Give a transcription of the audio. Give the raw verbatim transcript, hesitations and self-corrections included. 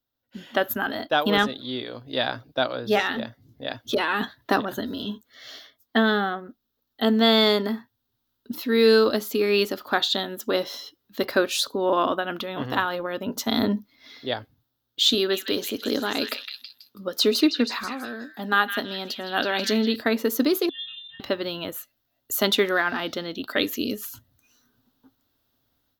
that's not it. That you wasn't know? you. Yeah. That was, yeah. Yeah. Yeah. yeah that yeah. wasn't me. Um, and then through a series of questions with the coach school that I'm doing with mm-hmm. Allie Worthington. Yeah. She was basically like, what's your superpower? And that sent me into another identity crisis. So basically pivoting is centered around identity crises.